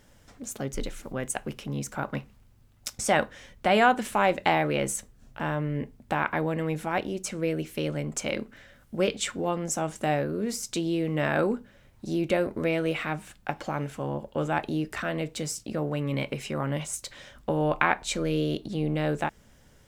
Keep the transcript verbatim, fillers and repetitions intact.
There's loads of different words that we can use, can't we? So they are the five areas um, that I want to invite you to really feel into. Which ones of those do you know you don't really have a plan for, or that you kind of just, you're winging it if you're honest, or actually you know that